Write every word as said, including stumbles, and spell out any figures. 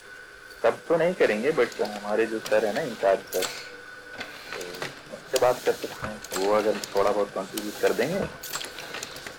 तब तो नहीं करेंगे, बट हमारे जो सर है ना इंचार्ज सर, तो उनसे बात कर सकते हैं, वो अगर थोड़ा बहुत कंट्रीब्यूट कर देंगे